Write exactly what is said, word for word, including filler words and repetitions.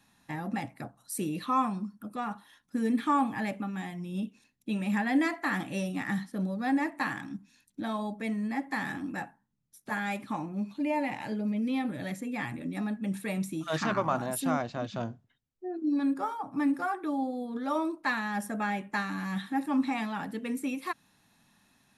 แล้วแมทกับสีห้องแล้วก็พื้นห้องอะไรประมาณนี้จริงไหมคะแล้วหน้าต่างเองอะอะสมมุติว่าหน้าต่างเราเป็นหน้าต่างแบบสไตล์ของเขาเรียกอะไรอลูมิเนียมหรืออะไรสักอย่างเดี๋ยวนี้มันเป็นเฟรมสีเออใช่ขาวประมาณนั้นใช่อะซึ่ง ใช่ใช่อืมมันก็มันก็ดูโล่งตาสบายตาและกำแพงเราอาจจะเป็นสีเทา